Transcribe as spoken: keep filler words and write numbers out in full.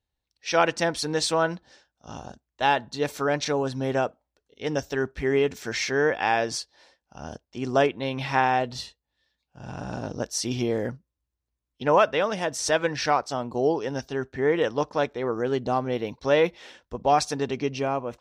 Shot attempts in this one, uh, that differential was made up in the third period for sure, as uh, the Lightning had, uh, let's see here. You know what? They only had seven shots on goal in the third period. It looked like they were really dominating play, but Boston did a good job of